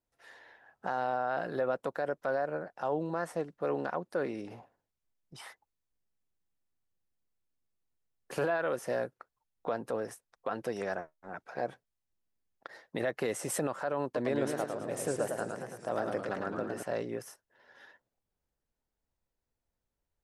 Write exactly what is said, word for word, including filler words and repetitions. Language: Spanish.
Ah, le va a tocar pagar aún más el, por un auto y claro, o sea, ¿cuánto es, cuánto llegarán a pagar? Mira que sí se enojaron también los japoneses bastante, estaban reclamándoles a ellos.